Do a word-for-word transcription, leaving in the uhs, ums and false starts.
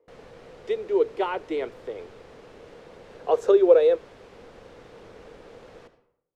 Didn't do a goddamn thing. I'll tell you what I am.